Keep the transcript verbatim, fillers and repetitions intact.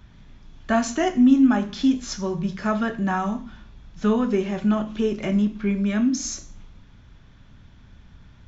does that mean my kids will be covered now though they have not paid any premiums